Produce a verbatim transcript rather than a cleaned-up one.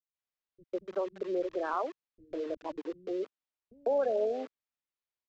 decisão de primeiro grau, pela K B D C, porém,